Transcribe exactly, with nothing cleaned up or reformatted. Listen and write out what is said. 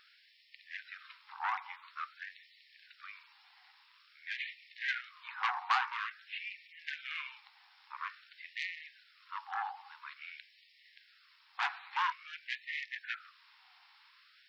Последний